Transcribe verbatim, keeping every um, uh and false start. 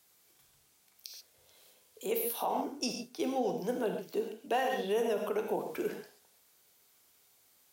Jeg fant ikke modne mølter, bare nøkler kortu.